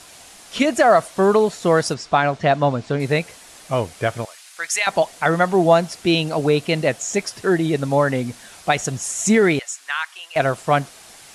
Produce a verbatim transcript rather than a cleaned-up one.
Kids are a fertile source of Spinal Tap moments, don't you think? Oh, definitely. For example, I remember once being awakened at six thirty in the morning by some serious knocking at our front